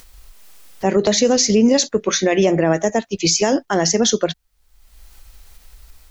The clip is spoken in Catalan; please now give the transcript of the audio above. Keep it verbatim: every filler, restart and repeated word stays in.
La rotació dels cilindres proporcionarien gravetat artificial en la seva superfície.